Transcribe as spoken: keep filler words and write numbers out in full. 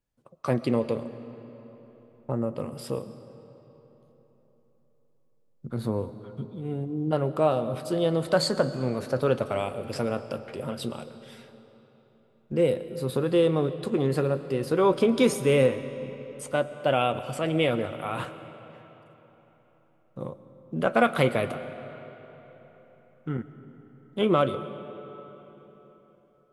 換気の音の。あの音の、そう。そう。なのか、普通にあの、蓋してた部分が蓋取れたからうるさくなったっていう話もある。で、そう、それで、まあ、特にうるさくなって、それを研究室で使ったら、さすがに迷惑だから、そう、だから買い替えた。うん。今あるよ。